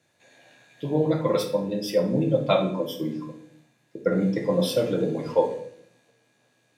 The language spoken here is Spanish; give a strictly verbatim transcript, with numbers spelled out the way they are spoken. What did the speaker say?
Tuvo una correspondencia muy notable con su hijo, que permite conocerle de muy joven.